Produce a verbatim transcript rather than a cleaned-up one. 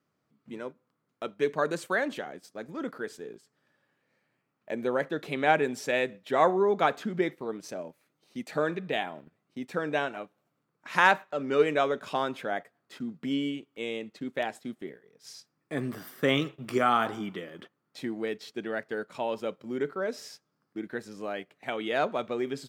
you know, a big part of this franchise, like Ludacris is. And the director came out and said, Ja Rule got too big for himself. He turned it down. He turned down a half a million dollar contract to be in Too Fast, Too Furious. And thank God he did. To which the director calls up Ludacris. Ludacris is like, hell yeah, I believe this is